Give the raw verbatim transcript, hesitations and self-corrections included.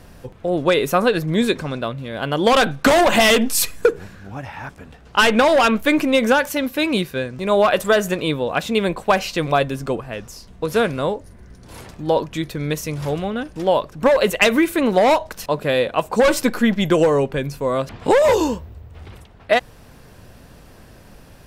Oh wait, it sounds like there's music coming down here and a lot of goat heads. What happened? I know, I'm thinking the exact same thing, Ethan. You know what? It's Resident Evil. I shouldn't even question why there's goat heads. Was there a note? Locked due to missing homeowner? Locked. Bro, is everything locked? Okay, of course the creepy door opens for us. Oh!